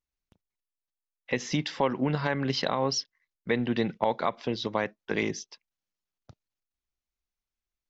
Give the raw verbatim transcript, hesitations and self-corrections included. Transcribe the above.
Es sieht voll unheimlich aus, wenn du den Augapfel so weit drehst.